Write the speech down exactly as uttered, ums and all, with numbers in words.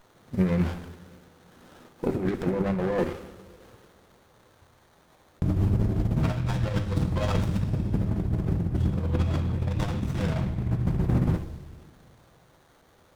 And hopefully we get the word on the road.